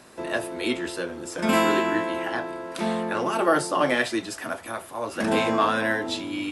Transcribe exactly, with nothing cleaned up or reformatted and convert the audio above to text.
An F major seven that sounds really groovy, happy. And a lot of our song actually just kind of kind of follows that A minor, G,